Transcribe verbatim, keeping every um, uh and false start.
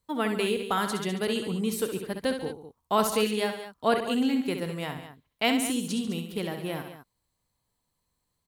One day پانچ جنوری انیس سو اکہتر کو آسٹریلیا اور انگلینڈ کے درمیان ایم سی جی میں کھیلا گیا۔